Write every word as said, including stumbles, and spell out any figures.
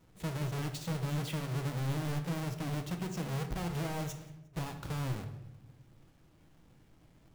for these next two bands here at Vivid Room. You can always get your tickets at airport jazz dot com.